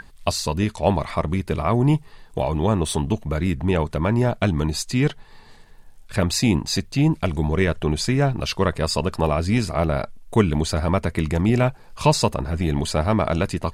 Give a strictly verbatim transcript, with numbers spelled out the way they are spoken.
الصديق عمر حربيط العوني، وعنوانه صندوق بريد مئة وثمانية المنستير خمسين ستين الجمهورية التونسية. نشكرك يا صديقنا العزيز على كل مساهمتك الجميلة، خاصة هذه المساهمة التي